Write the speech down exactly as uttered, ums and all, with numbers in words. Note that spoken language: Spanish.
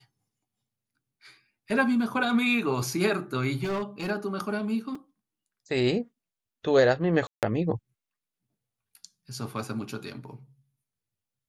Era mi mejor amigo, ¿cierto? ¿Y yo era tu mejor amigo? Sí, tú eras mi mejor amigo. Eso fue hace mucho tiempo.